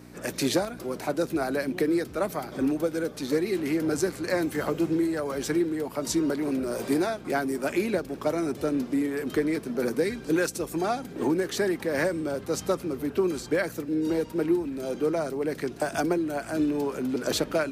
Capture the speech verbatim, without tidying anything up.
التجارة، وتحدثنا على إمكانية رفع المبادرة التجارية اللي هي ما زالت الآن في حدود مئة وعشرين مئة وخمسين مليون دينار، يعني ضئيلة مقارنة بإمكانية البلدين. الاستثمار، هناك شركة هامة تستثمر في تونس بأكثر من مئة مليون دولار، ولكن أملنا أن الأشقاء